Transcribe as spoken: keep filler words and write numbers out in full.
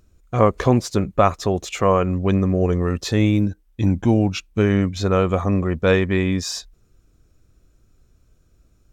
Our constant battle to try and win the morning routine, engorged boobs and over-hungry babies,